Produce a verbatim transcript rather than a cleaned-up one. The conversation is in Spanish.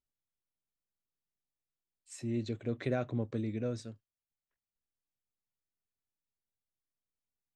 Sí, yo creo que era como peligroso.